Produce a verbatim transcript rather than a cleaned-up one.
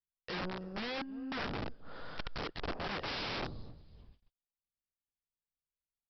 and then click press.